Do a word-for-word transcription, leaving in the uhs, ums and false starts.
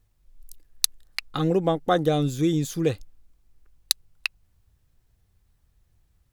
Anguru bang panjang zui insule.